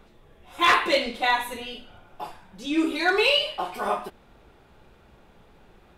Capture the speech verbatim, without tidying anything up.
happen, Cassidy. Do you hear me? I'll drop the